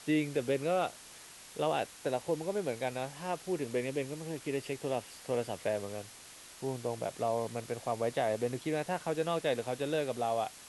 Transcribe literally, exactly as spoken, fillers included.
จริงแต่เบนก็เราอาจแต่ละคนมันก็ไม่เหมือนกันนะถ้าพูดถึงเบนเนี่ยเบนก็ไม่เคยคิดจะเช็คโทรศัพท์โทรศัพท์แฟนเหมือนกันพูดตรงๆแบบเรามันเป็นความไว้ใจเบนก็คิดว่าถ้าเขาจะนอกใจหรือเขาจะเลิกกับเราอะ